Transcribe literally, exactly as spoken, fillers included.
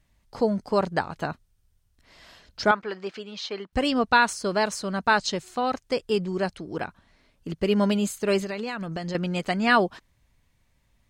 concordata. Trump lo definisce il primo passo verso una pace forte e duratura. Il primo ministro israeliano Benjamin Netanyahu